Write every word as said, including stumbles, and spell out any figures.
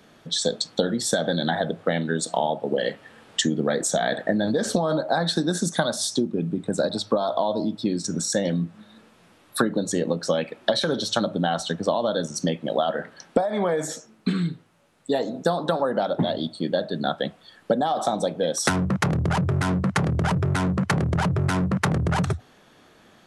set to thirty-seven, and I had the parameters all the way to the right side. And then this one, actually, this is kind of stupid because I just brought all the E Qs to the same frequency, it looks like. I should have just turned up the master because all that is is making it louder. But anyways, yeah, don't, don't worry about it, that E Q. That did nothing. But now it sounds like this.